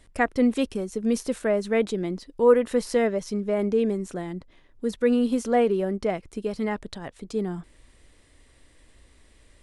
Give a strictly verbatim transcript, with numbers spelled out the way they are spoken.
Captain Vickers of Mister Frere's regiment, ordered for service in Van Diemen's Land, was bringing his lady on deck to get an appetite for dinner.